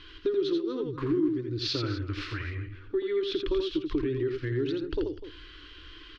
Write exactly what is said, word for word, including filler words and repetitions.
There was a little groove in the side of the frame where you were supposed to put in your fingers and pull.